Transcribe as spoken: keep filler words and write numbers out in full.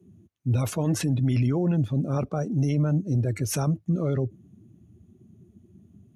Davon sind Millionen von Arbeitnehmern in der gesamten Europäischen